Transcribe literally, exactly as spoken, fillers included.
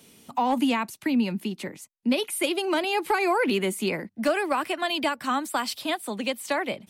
all the app's premium features. Make saving money a priority this year. Go to rocketmoney.com slash cancel to get started.